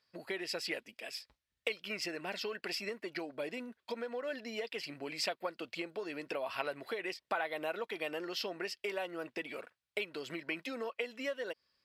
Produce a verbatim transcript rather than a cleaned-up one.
Mujeres asiáticas. El quince de marzo, el presidente Joe Biden conmemoró el día que simboliza cuánto tiempo deben trabajar las mujeres para ganar lo que ganan los hombres el año anterior. En dos mil veintiuno, el Día de la